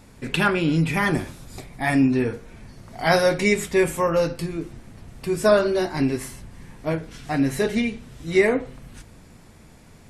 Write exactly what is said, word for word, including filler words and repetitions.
Coming in China, and uh, as a gift for the two, two thousand thirty year,